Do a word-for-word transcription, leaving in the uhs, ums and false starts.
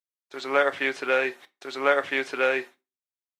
There's a letter for you today. There's a letter for you today.